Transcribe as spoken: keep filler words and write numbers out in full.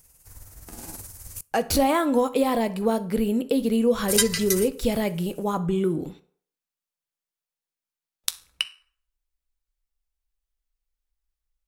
Triangle ya rangi wa green ĩigĩrĩirwo harĩ gĩthiũrũrĩ kĩa rangi wa blue.